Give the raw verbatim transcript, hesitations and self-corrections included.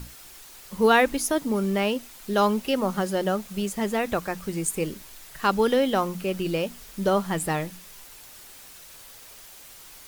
হোৱাৰ পিছত মুন্নাই লংকে মহাজনক বিছ হাজাৰ টকা খুজিছিল খাবলৈ লংকে দিলে দহ হাজাৰ